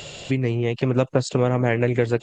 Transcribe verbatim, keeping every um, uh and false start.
भी नहीं है कि मतलब कस्टमर हम हैंडल कर सकते